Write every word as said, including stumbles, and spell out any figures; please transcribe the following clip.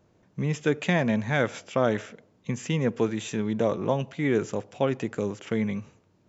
Minister can and have thrived in senior position without long periods of political training